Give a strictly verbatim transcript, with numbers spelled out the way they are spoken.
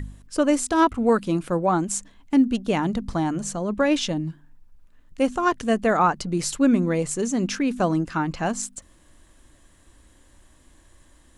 So they stopped working for once and began to plan the celebration. They thought that there ought to be swimming races and tree-felling contests,